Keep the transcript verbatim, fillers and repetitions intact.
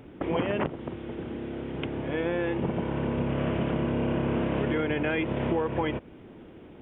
wind, and we're doing a nice four point